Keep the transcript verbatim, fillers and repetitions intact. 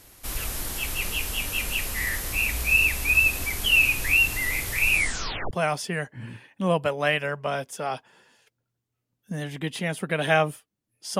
Playoffs here a little bit later, but uh, there's a good chance we're going to have